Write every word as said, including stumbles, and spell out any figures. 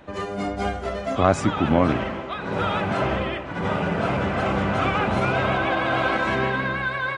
Clássico mole.